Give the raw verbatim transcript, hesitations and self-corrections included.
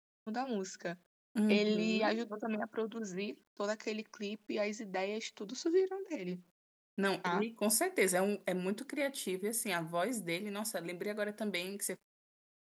da música. Ele Uhum. ajudou também a produzir todo aquele clipe e as ideias, tudo surgiram dele, Não, tá? ele com certeza é, um, é muito criativo e assim, a voz dele, nossa, lembrei agora também que você